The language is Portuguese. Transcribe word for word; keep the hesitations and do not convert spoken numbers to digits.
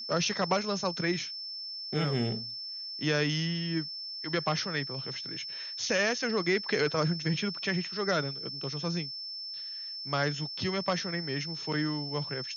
Eu acho que acabaram de lançar o três. Uhum. Né? E aí eu me apaixonei pelo Warcraft três. C S eu joguei porque eu tava achando divertido porque tinha gente pra jogar, né? Eu não tô achando sozinho. Mas o que eu me apaixonei mesmo foi o Warcraft